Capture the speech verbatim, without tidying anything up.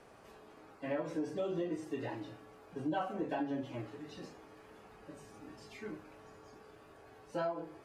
And everyone says, there's no limits to the dungeon. There's nothing the dungeon can't do. It's just, it's, it's true. So